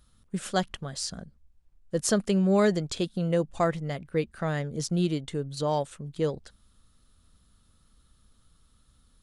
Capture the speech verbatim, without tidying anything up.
Reflect, my son, that something more than taking no part in that great crime is needed to absolve from guilt.